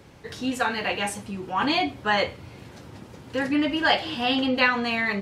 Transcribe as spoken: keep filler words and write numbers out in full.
keys on it, I guess, if you wanted, but they're gonna be like hanging down there and